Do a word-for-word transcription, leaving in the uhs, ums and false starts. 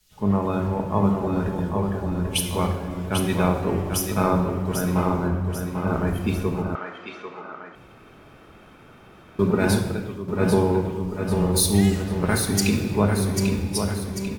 konalého alkoholičstva, kandidátov a strán, ktoré máme aj v týchto bodách. Dobré sú preto dobré, lebo sú prakticky, prakticky, prakticky.